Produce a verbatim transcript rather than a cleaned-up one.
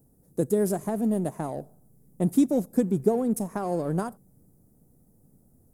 that there's a heaven and a hell, and people could be going to hell or not